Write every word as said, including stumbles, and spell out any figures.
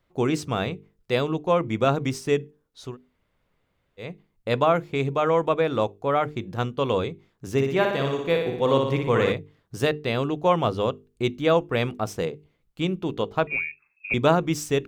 কৰিশ্মাই তেওঁলোকৰ বিবাহ-বিচ্ছেদ চূড়ান্ত এবাৰ শেষবাৰৰ বাবে লগ কৰাৰ সিদ্ধান্ত লয় যেতিয়া তেওঁলোকে উপলব্ধি কৰে যে তেওঁলোকৰ মাজত এতিয়াও প্ৰেম আছে, কিন্তু তথাপিও বিবাহ-বিচ্ছেদ